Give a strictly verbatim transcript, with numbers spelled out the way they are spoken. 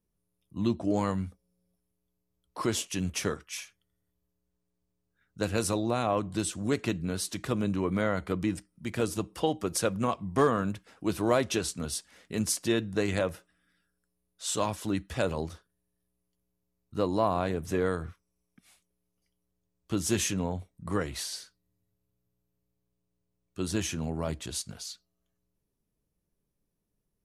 lukewarm Christian church that has allowed this wickedness to come into America because the pulpits have not burned with righteousness. Instead, they have softly peddled the lie of their positional grace, positional righteousness.